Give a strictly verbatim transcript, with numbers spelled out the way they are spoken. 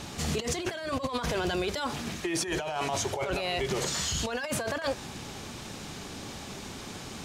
¿Y los choris tardan un poco más que el matambito? Sí, sí, tardan más, cuarenta Porque, minutitos. Bueno, eso, tardan...